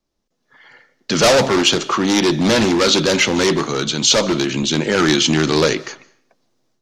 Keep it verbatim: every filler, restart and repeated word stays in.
Developers have created many residential neighborhoods and subdivisions in areas near the lake.